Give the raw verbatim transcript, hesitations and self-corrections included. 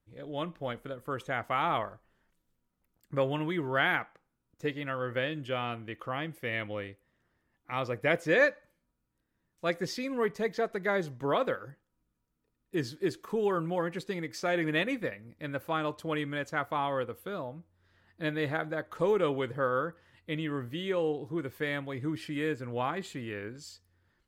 at one point for that first half hour. But when we wrap taking our revenge on the crime family, I was like, that's it? Like the scene where he takes out the guy's brother is is cooler and more interesting and exciting than anything in the final twenty minutes, half hour of the film. And then they have that coda with her, and you reveal who the family, who she is and why she is.